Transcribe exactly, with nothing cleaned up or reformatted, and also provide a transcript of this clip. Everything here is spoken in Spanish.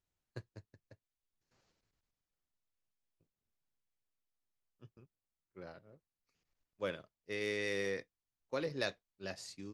Claro. Bueno, eh, ¿cuál es la, la ciudad